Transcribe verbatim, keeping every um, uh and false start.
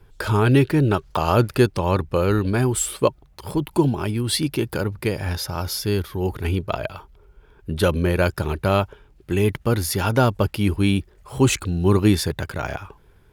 کھانے کے نقاد کے طور پر، میں اس وقت خود کو مایوسی کے کرب کے احساس سے روک نہیں پایا جب میرا کانٹا پلیٹ پر زیادہ پکی ہوئی خشک مرغی سے ٹکرایا۔